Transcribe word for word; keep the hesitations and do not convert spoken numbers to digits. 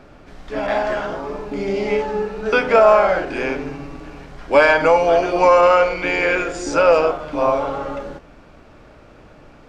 Down in the garden, where no one is apart,